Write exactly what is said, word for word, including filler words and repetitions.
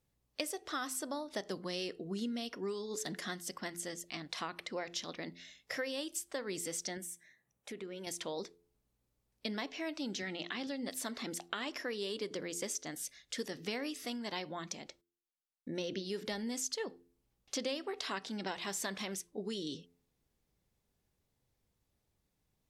Is it possible that the way we make rules and consequences and talk to our children creates the resistance to doing as told? In my parenting journey, I learned that sometimes I created the resistance to the very thing that I wanted. Maybe you've done this too. Today we're talking about how sometimes we